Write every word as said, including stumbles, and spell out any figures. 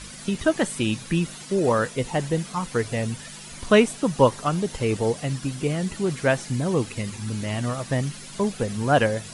He took a seat before it had been offered him, placed the book on the table, and began to address Mellowkent in the manner of an open letter.